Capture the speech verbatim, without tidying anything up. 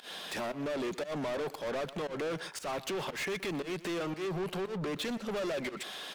ધ્યાનમાં લેતા મારો ખોરાકનો ઓર્ડર સાચો હશે કે નહીં તે અંગે હું થોડો બેચેન થવા લાગ્યો છું.